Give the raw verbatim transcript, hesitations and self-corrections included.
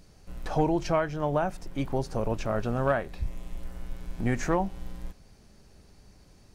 Total charge on the left equals total charge on the right. Neutral